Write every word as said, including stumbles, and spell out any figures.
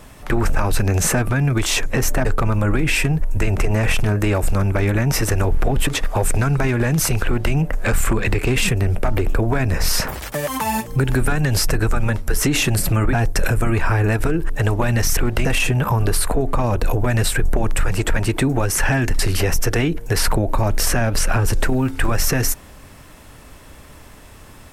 two thousand seven, which established a commemoration, the International Day of Non-Violence, is an opportunity of non-violence, including uh, through education and public awareness. Good governance. The government positions Mauritius at a very high level. An awareness session on the Scorecard Awareness Report twenty twenty-two was held yesterday. The scorecard serves as a tool to assess